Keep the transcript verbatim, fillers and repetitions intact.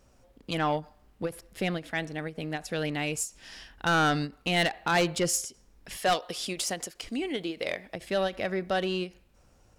you know, with family, friends, and everything. That's really nice. Um, and I just felt a huge sense of community there. I feel like everybody